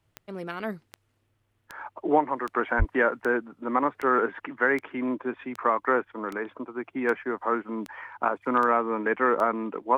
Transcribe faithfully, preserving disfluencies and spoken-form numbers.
timely manner? one hundred percent, yeah. The the Minister is very keen to see progress in relation to the key issue of housing uh, sooner rather than later. And what